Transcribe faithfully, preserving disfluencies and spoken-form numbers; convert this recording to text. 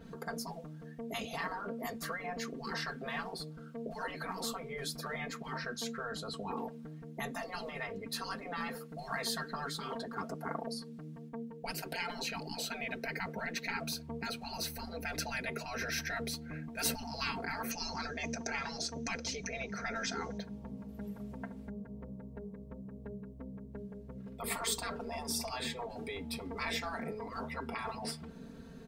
pencil, a hammer, and three inch washered nails, or you can also use three inch washered screws as well. And then you'll need a utility knife or a circular saw to cut the panels. With the panels, you'll also need to pick up ridge caps, as well as foam ventilated closure strips. This will allow airflow underneath the panels, but keep any critters out. The first step in the installation will be to measure and mark your panels.